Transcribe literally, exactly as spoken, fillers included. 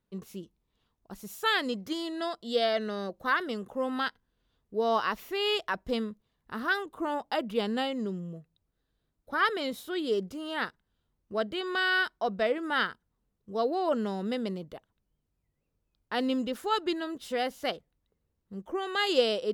nti ɔsesan ne din no yɛɛ no Kwame Nkrumah wɔ afe apem ahankron aduanan enum mu. Kwame nso yɛ din a wɔde ma ɔbarima a wɔwoo no Memeneda. Animdefoɔ binom kyerɛ sɛ Nkrumah yɛ